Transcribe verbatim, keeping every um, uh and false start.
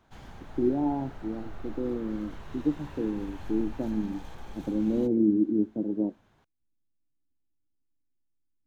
Estudiás, jugás, ¿qué, te- qué cosas te, te gustan aprender y, y desarrollar?